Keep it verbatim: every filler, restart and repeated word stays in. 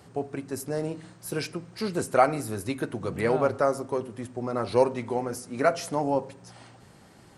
по-притеснени срещу чуждестранни звезди, като Габриел да. Бертан, за който ти спомена, Жорди Гомес, играчи с много опит.